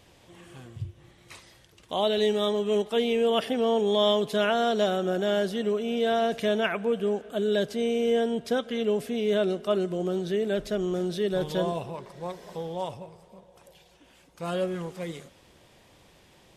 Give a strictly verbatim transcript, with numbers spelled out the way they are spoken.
قال الإمام ابن القيم رحمه الله تعالى: منازل إياك نعبد التي ينتقل فيها القلب منزلة منزلة. الله أكبر الله أكبر. قال ابن القيم